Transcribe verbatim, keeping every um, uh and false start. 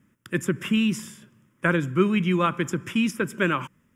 It's a peace that has buoyed you up. It's a peace that's been a